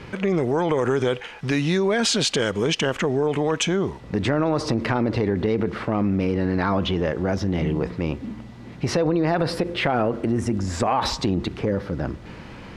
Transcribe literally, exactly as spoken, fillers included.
threatening the world order that the U S established after World War Two. The journalist and commentator David Frum made an analogy that resonated with me. He said, when you have a sick child, it is exhausting to care for them.